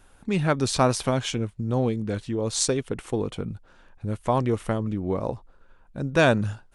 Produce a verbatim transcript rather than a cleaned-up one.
Let me have the satisfaction of knowing that you are safe at Fullerton and have found your family well. And then